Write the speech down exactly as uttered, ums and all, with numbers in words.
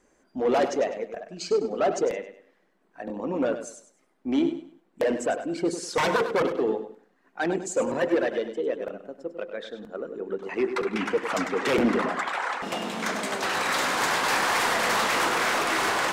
मोलाचे आहेत, अतिशय मोलाचे आहेत. आणि म्हणूनच मी यांचं अतिशय स्वागत करतो आणि संभाजीराजांच्या या ग्रंथाचं प्रकाशन झालं एवढं जाहीर करून मी इथे थांबतो. जय हिंद.